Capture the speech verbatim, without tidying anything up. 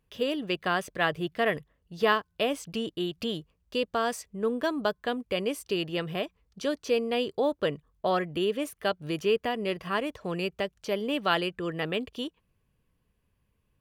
खेल विकास प्राधिकरण या एस डी ए टी के पास नुंगंबक्कम टेनिस स्टेडियम है जो चेन्नई ओपन और डेविस कप विजेता निर्धारित होने तक चलने वाले टूर्नामेंट की